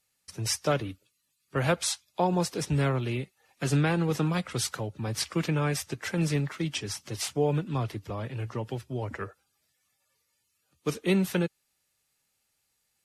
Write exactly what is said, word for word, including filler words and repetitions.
and studied, perhaps almost as narrowly as a man with a microscope might scrutinize the transient creatures that swarm and multiply in a drop of water. With infinite